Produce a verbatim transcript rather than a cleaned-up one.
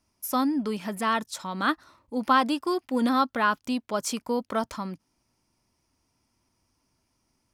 सन् दुई हजार छमा उपाधिको पुनःप्राप्तिपछिको प्रथम।